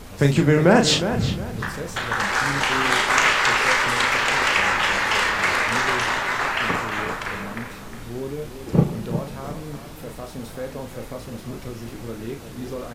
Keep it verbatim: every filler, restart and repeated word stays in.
Thank you very much. Und dort haben Verfassungsväter und Verfassungsmütter sich überlegt, wie soll